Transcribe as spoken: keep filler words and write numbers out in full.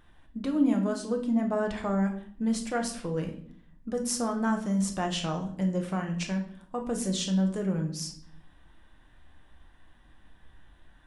Dunya was looking about her mistrustfully, but saw nothing special in the furniture or position of the rooms.